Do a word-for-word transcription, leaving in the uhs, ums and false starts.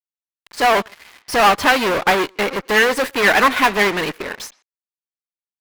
So, so I'll tell you, I, if there is a fear, I don't have very many fears.